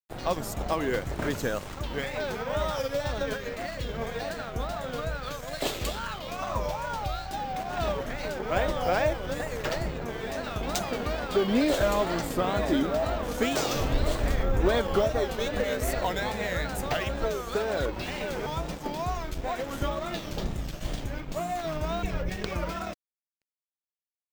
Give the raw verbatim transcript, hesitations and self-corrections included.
Oh, oh yeah, retail. Right, right? The new album, Santi, feet. We've got a big mess on our hands, April third.